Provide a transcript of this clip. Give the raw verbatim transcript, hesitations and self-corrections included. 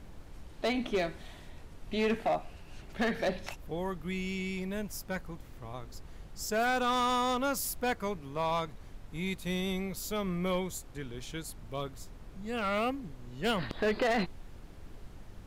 Thank you. Beautiful. Perfect. Four green and speckled frogs sat on a speckled log, eating some most delicious bugs. Yum, yum. Okay.